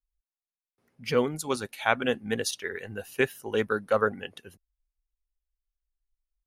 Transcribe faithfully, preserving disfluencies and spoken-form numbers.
Jones was a cabinet minister in the fifth Labour government of